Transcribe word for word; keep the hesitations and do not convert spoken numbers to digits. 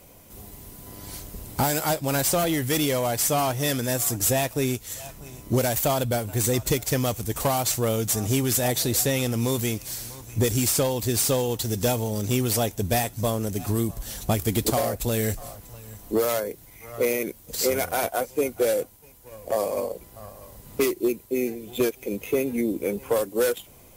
I, I, when I saw your video, I saw him, and that's exactly what I thought about, because they picked him up at the crossroads, and he was actually saying in the movie that he sold his soul to the devil, and he was like the backbone of the group, like the guitar player. Right, and and I, I think that uh, it, it is just continued and progressed